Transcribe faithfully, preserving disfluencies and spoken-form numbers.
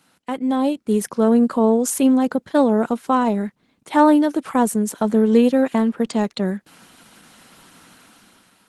At night, these glowing coals seem like a pillar of fire, telling of the presence of their leader and protector.